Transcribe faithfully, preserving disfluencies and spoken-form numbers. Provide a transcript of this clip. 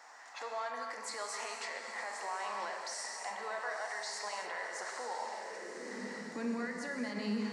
The one who conceals hatred has lying lips, and whoever utters slander is a fool. When words are many,